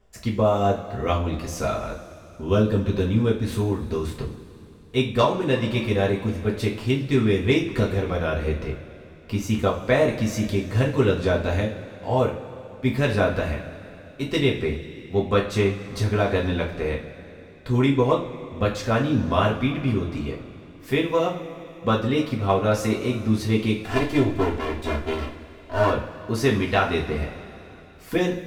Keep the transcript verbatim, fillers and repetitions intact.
اس کی بات راہل کے ساتھ welcome to the new episode دوستو۔ ایک گاؤں میں ندی کے کنارے کچھ بچے کھیلتے ہوئے ریت کا گھر بنا رہے تھے۔ کسی کا پیر کسی کے گھر کو لگ جاتا ہے اور بکھر جاتا ہے۔ اتنے پہ وہ بچے جھگڑا کرنے لگتے ہیں، تھوڑی بہت بچکانی مار پیٹ بھی ہوتی ہے، پھر وہ بدلے کی بھاونا سے ایک دوسرے کے گھر کے اوپر بیٹھ جاتے ہیں اور اسے مٹا دیتے ہیں۔ پھر